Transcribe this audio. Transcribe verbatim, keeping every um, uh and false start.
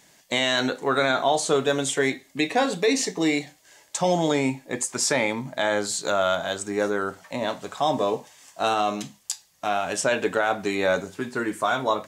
And we're going to also demonstrate, because basically tonally it's the same as uh, as the other amp, the combo. Um, uh, I decided to grab the uh, the three thirty-five. A lot of